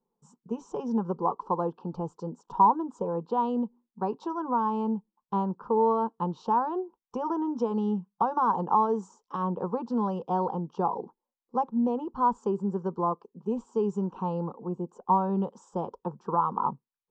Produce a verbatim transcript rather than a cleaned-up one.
This season of The Block followed contestants Tom and Sarah Jane, Rachel and Ryan, Ann Kaur and Sharon, Dylan and Jenny, Omar and Oz, and originally Elle and Joel. Like many past seasons of The Block, this season came with its own set of drama.